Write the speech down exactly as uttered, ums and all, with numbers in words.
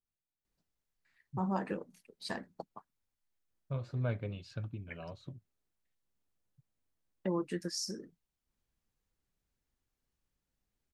然后后来就留下来挂。那是卖给你生病的老鼠？哎，我觉得是。